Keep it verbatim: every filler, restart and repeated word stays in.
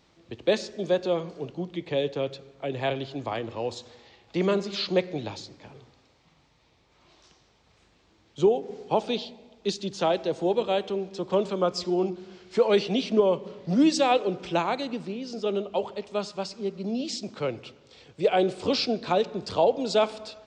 Mit bestem Wetter und gut gekeltert einen herrlichen Wein raus, den man sich schmecken lassen kann. So, hoffe ich, ist die Zeit der Vorbereitung zur Konfirmation für euch nicht nur Mühsal und Plage gewesen, sondern auch etwas, was ihr genießen könnt. Wie einen frischen, kalten Traubensaft,